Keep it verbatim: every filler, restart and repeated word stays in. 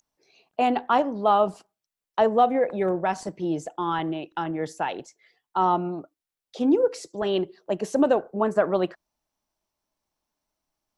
And I love, I love your, your recipes on, on your site. Um, can you explain like some of the ones that really